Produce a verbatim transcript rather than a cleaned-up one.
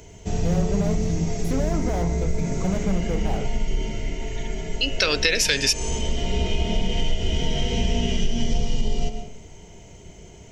em algumas filosóficas, assim. Como é que é no seu caso? Então, interessante.